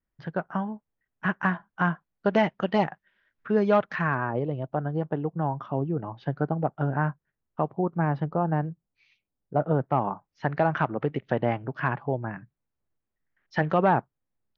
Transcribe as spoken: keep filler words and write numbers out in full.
ฉันก็เอ้าอ่ะอ่ะอ่ะก็ได้ก็ได้เพื่อยอดขายอะไรเงี้ยตอนนั้นยังเป็นลูกน้องเขาอยู่เนาะฉันก็ต้องแบบเอออ่ะเขาพูดมาฉันก็นั้นแล้วเออต่อฉันกำลังขับรถไปติดไฟแดงลูกค้าโทรมาฉันก็แบบ